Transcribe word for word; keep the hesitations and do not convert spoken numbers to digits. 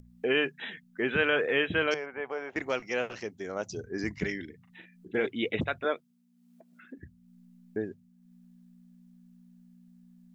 Eh, eso, es lo, eso es lo que te puede decir cualquier argentino, macho. Es increíble. Pero, y está todo...